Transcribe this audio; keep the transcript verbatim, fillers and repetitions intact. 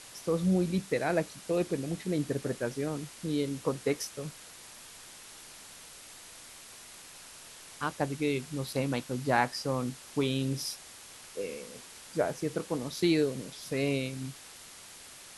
Esto es muy literal, aquí todo depende mucho de la interpretación y el contexto. Ah, casi que, no sé, Michael Jackson, Queens, eh, ya, así otro conocido, no sé,